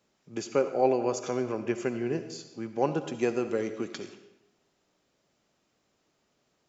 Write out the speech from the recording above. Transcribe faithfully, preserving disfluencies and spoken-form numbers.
Despite all of us coming from different units, we bonded together very quickly.